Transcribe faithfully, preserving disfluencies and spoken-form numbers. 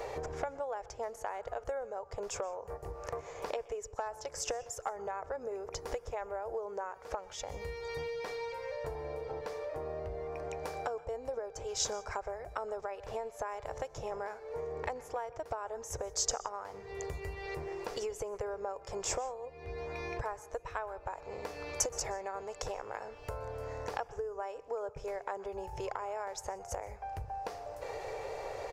from the left-hand side of the remote control. If these plastic strips are not removed, the camera will not function. Open the rotational cover on the right-hand side of the camera and slide the bottom switch to on. Using the remote control, press the power button to turn on the camera. A blue light will appear underneath the I R sensor.